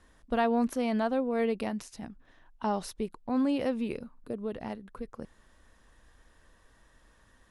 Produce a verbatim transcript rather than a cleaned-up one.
But I won't say another word against him. I'll speak only of you," Goodwood added quickly.